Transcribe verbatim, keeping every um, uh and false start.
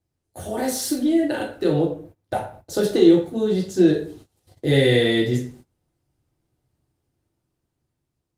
これすげえなって思った。そして翌日、えー